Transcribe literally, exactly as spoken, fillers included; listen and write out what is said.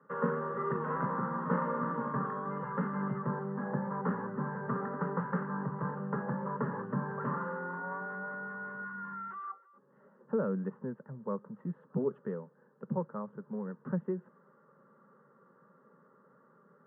Hello listeners and welcome to Sportspiel, the podcast with more impressive